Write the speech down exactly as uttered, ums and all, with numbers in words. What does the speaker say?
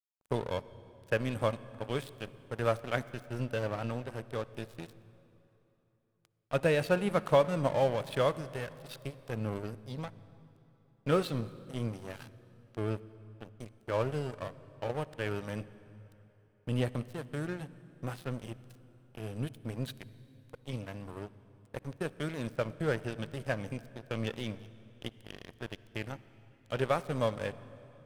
på at tage min hånd og ryste, for det var så lang tid siden, da der var nogen, der havde gjort det sidst. Og da jeg så lige var kommet mig over chokket der, så skete der noget i mig. Noget, som egentlig er både helt fjollet og overdrevet, men, men jeg kom til at føle mig som et øh, nyt menneske på en eller anden måde. Jeg kom til at føle en samhørighed med det her menneske, som jeg egentlig ikke, øh, slet ikke kender. Og det var som om, at